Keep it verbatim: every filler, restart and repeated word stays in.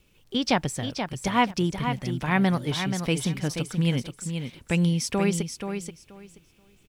Each episode, Each episode we dive deep dive into the environmental, environmental issues facing coastal, facing communities, coastal communities, bringing you stories, bringing stories, stories